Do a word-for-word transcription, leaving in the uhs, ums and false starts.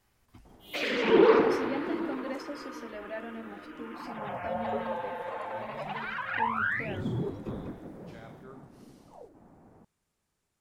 Los siguientes congresos se celebraron en Moscú simultáneamente con el Comintern.